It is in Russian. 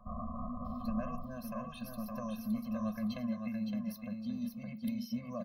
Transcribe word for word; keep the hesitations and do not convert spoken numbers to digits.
Народное сообщество стало свидетелем окончания периода деспотии и репрессий,